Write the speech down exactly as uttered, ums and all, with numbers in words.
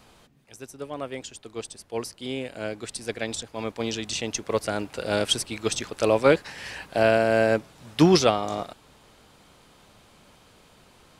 Zdecydowana większość to goście z Polski. Gości zagranicznych mamy poniżej dziesięć procent wszystkich gości hotelowych. Duża